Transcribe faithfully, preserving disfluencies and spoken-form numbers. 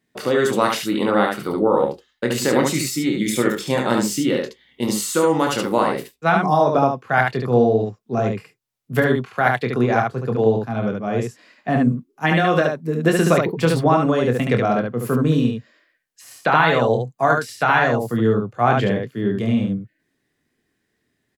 players will actually interact with the world. Like you said, once you see it, you sort of can't unsee it in so much of life. I'm all about practical, like very practically applicable kind of advice. And I know that th- this is like just one way to think about it. But for me, style, art style for your project, for your game,